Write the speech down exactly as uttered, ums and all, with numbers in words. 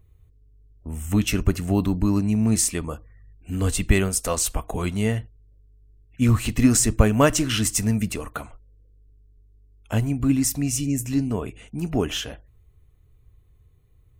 Вычерпать воду было немыслимо, но теперь он стал спокойнее и ухитрился поймать их жестяным ведерком. Они были с мизинец длиной, не больше.